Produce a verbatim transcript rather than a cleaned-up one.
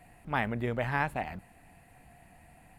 ใหม่มันยืมไปห้าแสน